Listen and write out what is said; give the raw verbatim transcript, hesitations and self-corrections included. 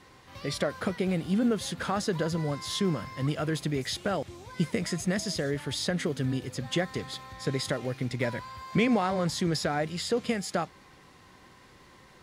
They start cooking, and even though Tsukasa doesn't want Suma and the others to be expelled, he thinks it's necessary for Central to meet its objectives, so they start working together. Meanwhile, on Suma's side, he still can't stop